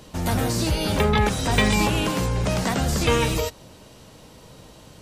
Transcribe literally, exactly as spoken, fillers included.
楽しい楽しい楽しい